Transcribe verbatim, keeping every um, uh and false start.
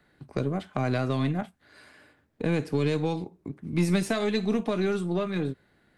var. Hala da oynar. Evet, voleybol biz mesela öyle grup arıyoruz, bulamıyoruz.